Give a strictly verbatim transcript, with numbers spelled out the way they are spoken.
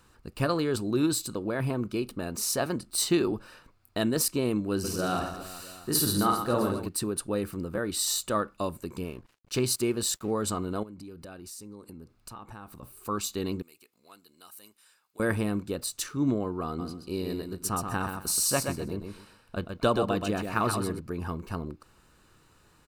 The Kettleers lose to the Wareham Gatemen seven to two, and this game was uh, this was not going to its way from the very start of the game. Chase Davis scores on an Owen Diodati single in the top half of the first inning to make it one to nothing. Wareham gets two more runs in the top half of the second inning, a double by Jack Hausinger to bring home Kellum.